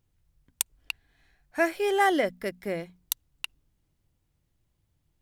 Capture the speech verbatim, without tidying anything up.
Xexi la le keke.